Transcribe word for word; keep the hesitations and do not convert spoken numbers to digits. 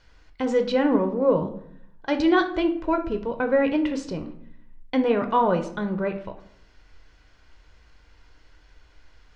As a general rule, I do not think poor people are very interesting, and they are always ungrateful.